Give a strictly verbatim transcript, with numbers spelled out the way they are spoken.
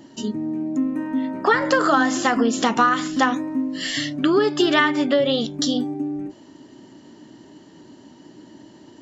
Quanto costa questa pasta? Due tirate d'orecchi.